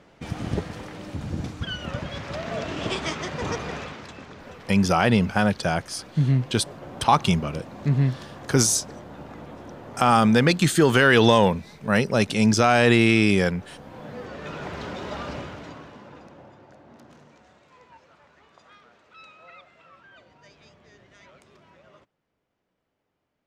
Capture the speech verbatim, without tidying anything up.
Anxiety and panic attacks. Mm-hmm. Just talking about it. Because mm-hmm. um, they make you feel very alone, right? Like anxiety and...